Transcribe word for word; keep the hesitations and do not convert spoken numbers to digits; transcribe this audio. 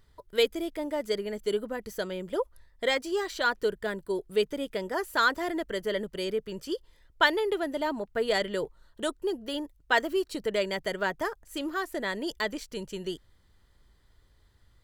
వ్యతిరేకంగా జరిగిన తిరుగుబాటు సమయంలో, రజియా షా తుర్కాన్కు వ్యతిరేకంగా సాధారణ ప్రజలను ప్రేరేపించి, పన్నెండు వందల ముప్పై ఆరులో రుక్నుద్దీన్ పదవీచ్యుతుడైన తర్వాత సింహాసనాన్ని అధిష్ఠించింది.